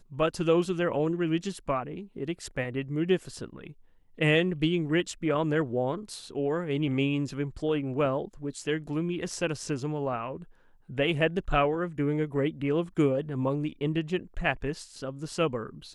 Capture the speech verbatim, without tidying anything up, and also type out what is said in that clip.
but to those of their own religious body it expanded munificently, and being rich beyond their wants, or any means of employing wealth which their gloomy asceticism allowed, they had the power of doing a great deal of good among the indigent papists of the suburbs.